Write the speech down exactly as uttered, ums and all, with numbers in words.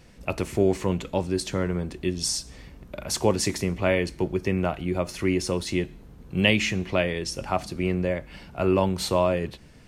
at the forefront of this tournament is a squad of sixteen players, but within that you have three associate nation players that have to be in there alongside